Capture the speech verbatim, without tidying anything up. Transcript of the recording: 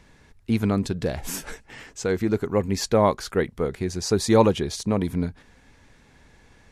even unto death. So if you look at Rodney Stark's great book, he's a sociologist, not even a